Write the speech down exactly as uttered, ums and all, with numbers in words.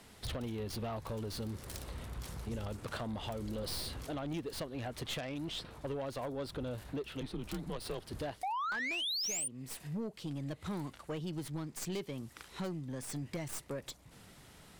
twenty years of alcoholism. You know, I'd become homeless, and I knew that something had to change, otherwise I was going to literally sort of drink myself to death. I met James walking in the park where he was once living, homeless and desperate.